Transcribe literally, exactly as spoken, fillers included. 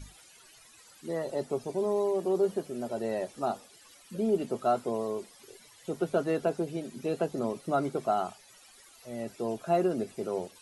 で、えっと、そこの労働施設の中で、まあ、ビールとか、あと、ちょっとした贅沢品、贅沢のつまみとか、えっと、買えるんですけど、